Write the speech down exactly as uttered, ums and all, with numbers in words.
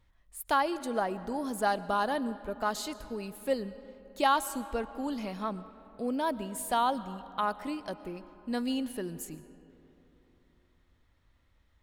ਸਤਾਈ ਜੁਲਾਈ ਦੋ ਹਜ਼ਾਰ ਬਾਰਾਂ ਨੂੰ ਪ੍ਰਕਾਸ਼ਿਤ ਹੋਈ ਫ਼ਿਲਮ ਕਿਆ ਸੁਪਰ ਕੂਲ ਹੈ ਹਮ ਉਨ੍ਹਾਂ ਦੀ ਸਾਲ ਦੀ ਆਖਰੀ ਅਤੇ ਨਵੀਨ ਫ਼ਿਲਮ ਸੀ।